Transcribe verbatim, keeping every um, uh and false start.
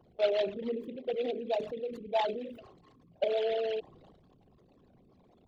é, do município poder realizar suas atividades é,